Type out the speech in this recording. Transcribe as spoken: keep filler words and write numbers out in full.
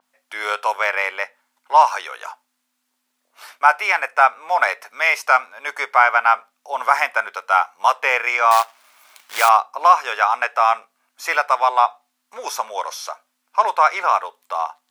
työtovereille lahjoja. Mä tiedän, että monet meistä nykypäivänä on vähentänyt tätä materiaa ja lahjoja annetaan sillä tavalla muussa muodossa. Halutaan ilahduttaa